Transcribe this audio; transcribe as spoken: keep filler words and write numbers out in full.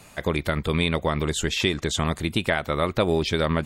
tantomeno quando le sue scelte sono criticate ad alta voce dal